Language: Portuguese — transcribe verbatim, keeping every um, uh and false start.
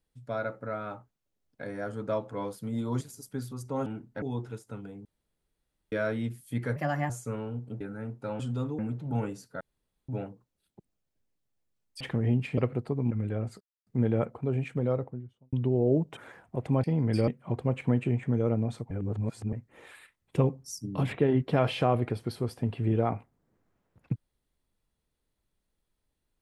para para é, ajudar o próximo. E hoje essas pessoas estão ajudando outras também. E aí fica aquela reação, né? Então, ajudando muito bom isso, cara. Bom. Acho que a gente melhora para todo mundo, melhor, melhor, quando a gente melhora a condição do outro, automaticamente, melhor, automaticamente a gente melhora a nossa condição também. Então, sim, acho que é aí que é a chave que as pessoas têm que virar.